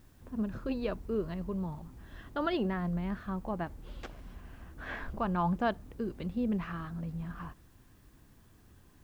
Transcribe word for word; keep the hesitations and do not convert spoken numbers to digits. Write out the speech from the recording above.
แต่มันคือเหยียบอึไงคุณหมอแล้วมันอีกนานไหมคะกว่าแบบกว่าน้องจะอึเป็นที่เป็นทางอะไรเงี้ยค่ะ